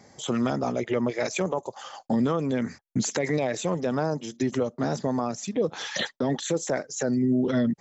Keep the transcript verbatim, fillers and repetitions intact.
seulement dans l'agglomération. Donc, on a une, une stagnation, évidemment, du développement à ce moment-ci, là. Donc, ça, ça, ça nous... Euh,